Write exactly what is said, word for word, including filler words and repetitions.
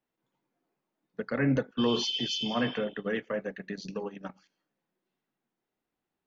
The current that flows is monitored to verify that it is low enough.